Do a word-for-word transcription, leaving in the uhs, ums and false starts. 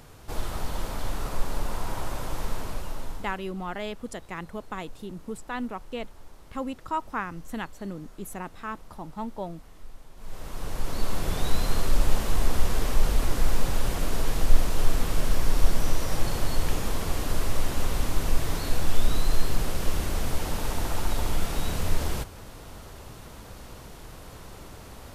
ดาริล มอเร่ผู้จัดการทั่วไปทีมฮูสตันร็อกเก็ตส์ทวิตข้อความสนับสนุนอิสรภาพของฮ่องกง